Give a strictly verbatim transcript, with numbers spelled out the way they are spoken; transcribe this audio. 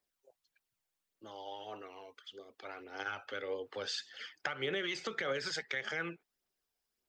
No, no, pues no, para nada, pero pues también he visto que a veces se quejan